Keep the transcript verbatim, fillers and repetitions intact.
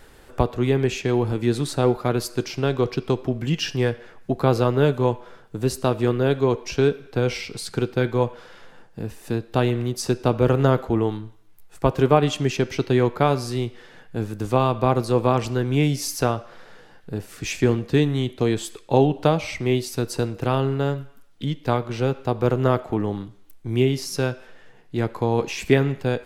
Wpatrujemy się w Jezusa Eucharystycznego, czy to publicznie ukazanego, wystawionego, czy też skrytego w tajemnicy tabernakulum. Wpatrywaliśmy się przy tej okazji w dwa bardzo ważne miejsca w świątyni, to jest ołtarz, miejsce centralne, i także tabernakulum, miejsce jako święte